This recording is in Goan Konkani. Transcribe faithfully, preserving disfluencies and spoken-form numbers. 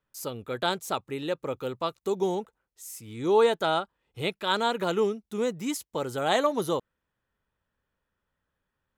संकटांत सांपडिल्ल्या प्रकल्पाक तगोवंक सी. ई. ओ. येता हें कानार घालून तुवें दीस परजळायलो म्हजो.